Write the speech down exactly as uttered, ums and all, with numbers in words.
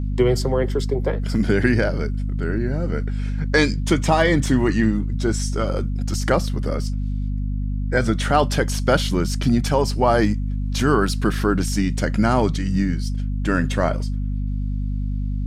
doing some more interesting things. There you have it. There you have it. And to tie into what you just uh, discussed with us, as a trial tech specialist, can you tell us why jurors prefer to see technology used during trials?